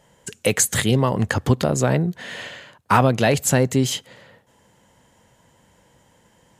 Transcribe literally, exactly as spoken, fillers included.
extremer und kaputter sein, aber gleichzeitig